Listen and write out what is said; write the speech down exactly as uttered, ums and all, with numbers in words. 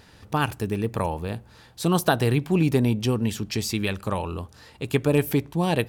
Parte delle prove sono state ripulite nei giorni successivi al crollo e che per effettuare